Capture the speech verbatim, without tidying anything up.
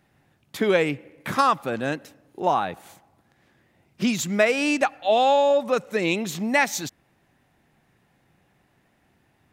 to a confident life. He's made all the things necessary